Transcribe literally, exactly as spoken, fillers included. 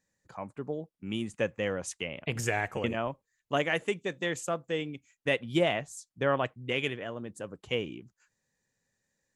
comfortable means that they're a scam. Exactly. You know, like I think that there's something that, yes, there are like negative elements of a cave,